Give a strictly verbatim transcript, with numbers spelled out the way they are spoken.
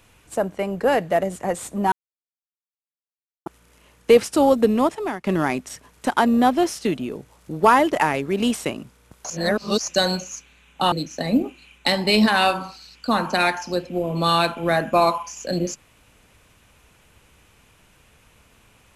something good that has, has now. They've sold the North American rights to another studio, Wild Eye Releasing. They're Houston's um, releasing, and they have contacts with Walmart, Redbox, and this